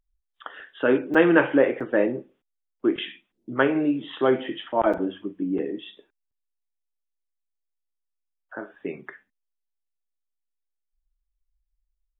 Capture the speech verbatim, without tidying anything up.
So name an athletic event which mainly slow twitch fibres would be used. Have a think.